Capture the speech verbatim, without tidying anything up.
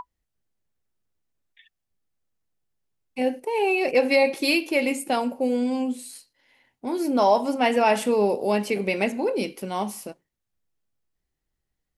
Eu tenho. Eu vi aqui que eles estão com uns, uns novos, mas eu acho o, o antigo bem mais bonito. Nossa.